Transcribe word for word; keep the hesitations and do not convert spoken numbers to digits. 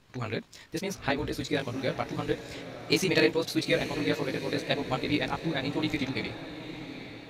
two hundred. This means high voltage switchgear and control gear, part two hundred. A C metal enclosed switchgear and control gear for rated voltage above one K V and up to and including fifty-two K V.